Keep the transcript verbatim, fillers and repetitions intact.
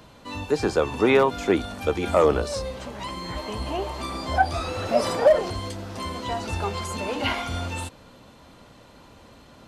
This is a real treat for the owners.